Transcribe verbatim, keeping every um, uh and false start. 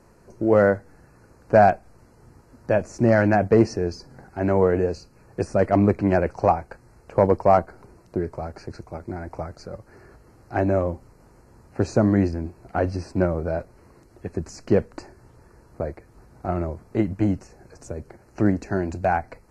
where that that snare and that bass is, I know where it is. It's like I'm looking at a clock, twelve o'clock, three o'clock, six o'clock, nine o'clock. So I know, for some reason, I just know that if it's skipped, like, I don't know, eight beats, it's like three turns back.